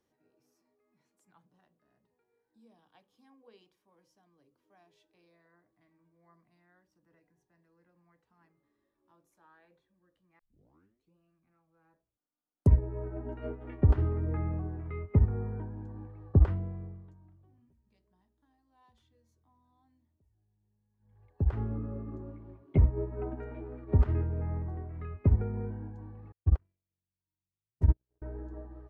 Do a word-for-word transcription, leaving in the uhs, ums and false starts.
face. It's not that bad. Yeah, I can't wait for some like fresh air and warm air so that I can spend a little more time outside working out, working and all that. Get my eyelashes on.